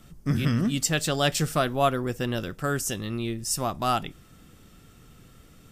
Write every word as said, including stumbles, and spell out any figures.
Mm-hmm. You, you touch electrified water with another person and you swap body.